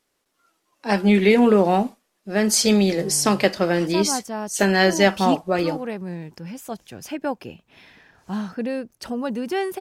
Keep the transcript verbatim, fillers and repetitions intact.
Avenue Léon Laurent, vingt-six mille cent quatre-vingt-dix Saint-Nazaire-en-Royans. 프로그램을 또 했었죠. 새벽에. 아, 그리고 정말 늦은